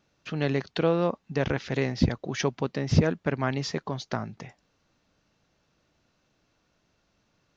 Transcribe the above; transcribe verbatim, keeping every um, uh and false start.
Es un electrodo de referencia cuyo potencial permanece constante.